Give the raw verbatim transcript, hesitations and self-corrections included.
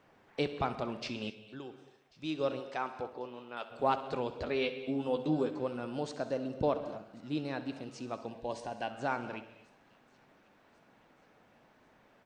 e pantaloncini blu. Vigor in campo con un quattro tre uno due con Moscatelli in porta, linea difensiva composta da Zandri,